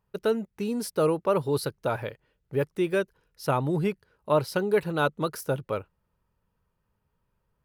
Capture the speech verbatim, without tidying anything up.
परिवर्तन तीन स्तरों पर हो सकता है व्यक्तिगत, सामूहिक और संगठनात्मक स्तर पर।